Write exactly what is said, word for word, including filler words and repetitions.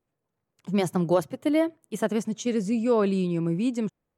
в местном госпитале. И, соответственно, через ее линию мы видим,